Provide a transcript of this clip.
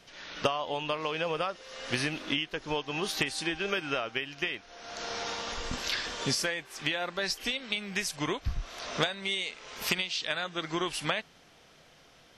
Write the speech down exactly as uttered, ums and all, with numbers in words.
Daha onlarla oynamadan bizim iyi takım olduğumuz tescil edilmedi daha, belli değil. He said we are best team in this group. When we finish another group's match